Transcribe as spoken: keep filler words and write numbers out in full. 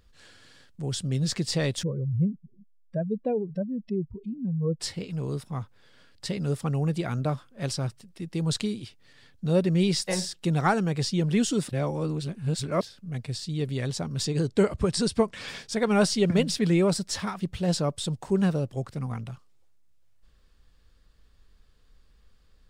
vores mennesketerritorium hen, der vil, der, der vil det jo på en eller anden måde tage noget fra, tage noget fra nogle af de andre. Altså, det, det er måske noget af det mest ja. generelle, man kan sige om livsudfald. Man kan sige, at vi alle sammen med sikkerhed dør på et tidspunkt. Så kan man også sige, at mens vi lever, så tager vi plads op, som kunne have været brugt af nogle andre.